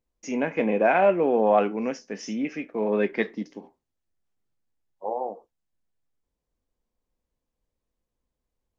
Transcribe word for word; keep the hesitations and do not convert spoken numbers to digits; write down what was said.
¿Medicina general o alguno específico o de qué tipo? Oh,